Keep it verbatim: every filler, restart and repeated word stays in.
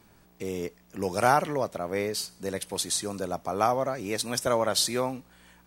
eh, lograrlo a través de la exposición de la palabra, y es nuestra oración